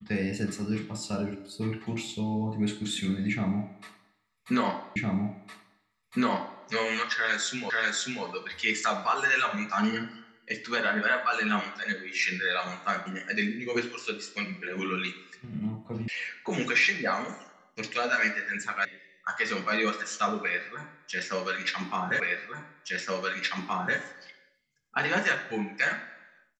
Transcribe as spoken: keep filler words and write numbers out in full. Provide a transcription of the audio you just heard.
te senza dover passare per questo percorso tipo escursione, diciamo? No. Diciamo? No, no, non c'era nessun modo, c'era nessun modo perché sta a valle della montagna e tu per arrivare a valle della montagna devi scendere la montagna ed è l'unico percorso disponibile, quello lì. No, comunque scendiamo, fortunatamente senza cadere, anche se un paio di volte stavo per, cioè stavo per inciampare, per, cioè stavo per inciampare. Arrivati al ponte,